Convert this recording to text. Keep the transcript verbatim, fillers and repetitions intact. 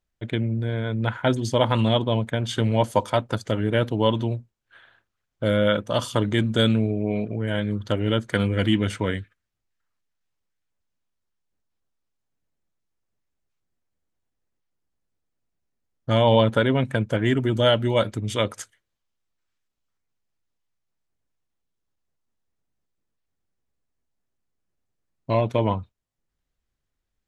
لكن آه، النحاس بصراحة النهاردة ما كانش موفق حتى في تغييراته برضه. آه، اتأخر جدا و- ويعني وتغييرات كانت غريبة شوية. اه، هو تقريبا كان تغيير بيضيع بيه وقت مش أكتر. اه طبعا.